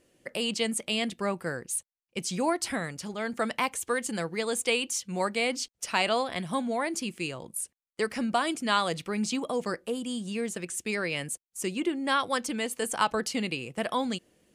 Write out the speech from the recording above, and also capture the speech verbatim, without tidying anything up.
agents, and brokers. It's your turn to learn from experts in the real estate, mortgage, title, and home warranty fields. Their combined knowledge brings you over eighty years of experience, so you do not want to miss this opportunity that only